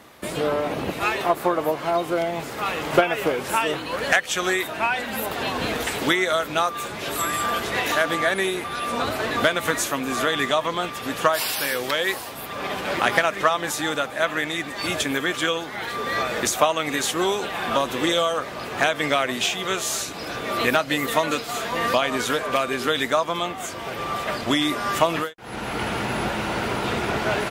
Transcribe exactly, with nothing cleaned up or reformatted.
Uh, affordable housing benefits. Actually, we are not having any benefits from the Israeli government. We try to stay away. I cannot promise you that every need, each individual is following this rule, but we are having our yeshivas. They're not being funded by the, by the Israeli government. We fundraise.